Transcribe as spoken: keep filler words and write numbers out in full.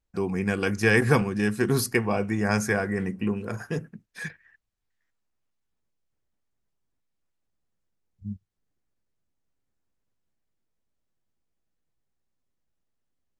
दो महीना लग जाएगा मुझे, फिर उसके बाद ही यहाँ से आगे निकलूंगा।